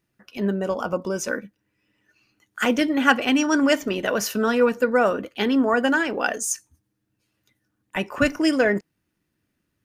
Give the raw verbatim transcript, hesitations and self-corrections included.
in the middle of a blizzard. I didn't have anyone with me that was familiar with the road any more than I was. I quickly learned